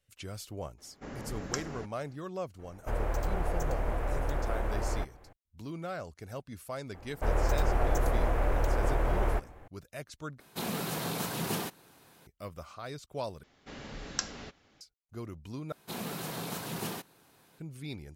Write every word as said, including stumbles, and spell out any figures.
just once. It's a way to remind your loved one of a beautiful moment every time they see it. Blue Nile can help you find the gift that says it you feel and says it beautifully with expert of the highest quality. Go to Blue Nile. Convenience.